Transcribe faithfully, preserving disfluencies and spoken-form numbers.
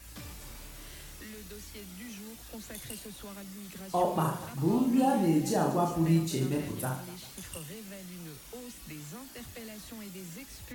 Le dossier du jour consacré ce soir à l'immigration. Ọkpa bụ nri a na-eji agwa pụrụ iche emepụta. Les chiffres révèlent une hausse des interpellations et des expulsions.